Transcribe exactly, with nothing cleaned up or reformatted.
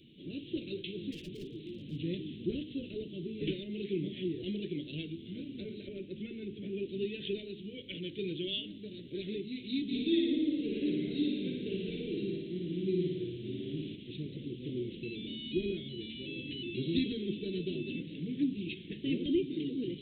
نصر على قضيه امرك المحيط امرك هذا اتمنى نفتح القضيه خلال اسبوع احنا كلنا جواب راح يجي عشان اطلب كل المستندات ولا هذا نجيب المستندات مو عندي. طيب قضيه الاولى